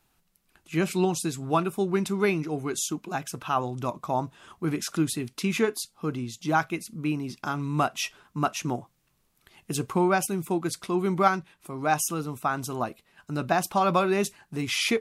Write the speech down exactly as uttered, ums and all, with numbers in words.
They just launched this wonderful winter range over at suplex apparel dot com with exclusive t-shirts, hoodies, jackets, beanies, and much, much more. It's a pro wrestling focused clothing brand for wrestlers and fans alike. And the best part about it is they ship